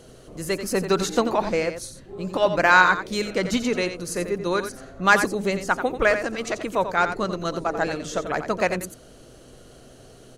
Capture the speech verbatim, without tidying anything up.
dizer que os servidores estão corretos em cobrar aquilo que é de direito dos servidores, mas o governo está completamente equivocado quando manda o batalhão de choque lá. Então, queremos